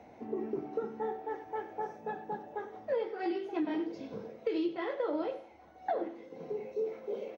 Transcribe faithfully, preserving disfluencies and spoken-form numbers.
Нахвалився, Марче. Твій тато ось тут.